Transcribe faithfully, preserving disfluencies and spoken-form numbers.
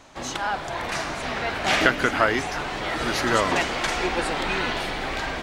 كعكة حيط. ماشي.